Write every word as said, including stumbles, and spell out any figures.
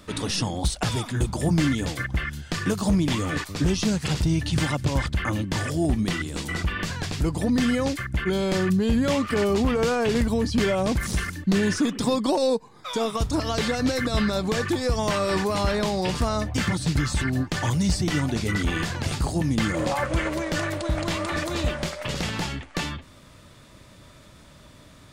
Votre chance avec le gros million. Le gros million, le jeu à gratter qui vous rapporte un gros million. Le gros million ? Le million que... Oulala, il est gros celui-là, hein. Mais c'est trop gros. Ça rentrera jamais dans ma voiture, euh, voyons, enfin. Dépensez des sous en essayant de gagner des gros millions. Ah oui, oui, oui, oui, oui, oui, oui.